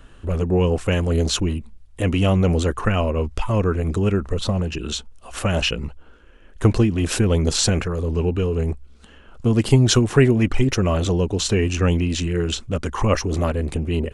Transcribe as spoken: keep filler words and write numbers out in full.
by the royal family and suite, and beyond them was a crowd of powdered and glittered personages of fashion, completely filling the center of the little building, though the king so frequently patronized the local stage during these years that the crush was not inconvenient.